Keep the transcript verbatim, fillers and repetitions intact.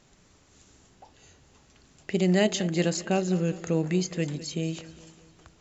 передача где рассказывают про убийство детей